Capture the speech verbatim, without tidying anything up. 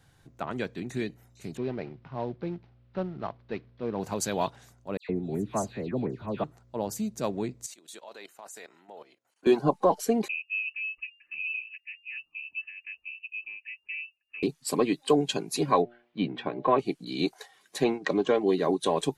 彈藥短缺。其中一名炮兵根納迪對路透社話：我哋每發射一枚炮彈，俄羅斯就會朝住我哋發射五枚。聯合國星期十一月中旬之後延長該協議，稱咁樣將會有助促